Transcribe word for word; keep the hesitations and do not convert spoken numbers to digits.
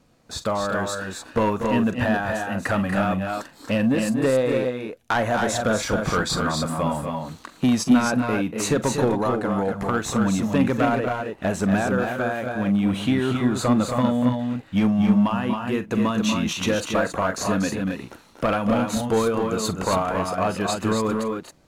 stars, stars both, both in the past, in the past and coming, and coming up. up. And this and this day, day, I have I a special, special person, person on the phone. phone. He's, He's not, not a typical, typical rock and roll person when you think about it. About it. As a matter of fact, fact when you hear you who's on the phone, phone you, you might get the munchies just by proximity. proximity. But I won't, but I won't spoil, spoil the surprise. surprise. I'll just I'll throw, just throw it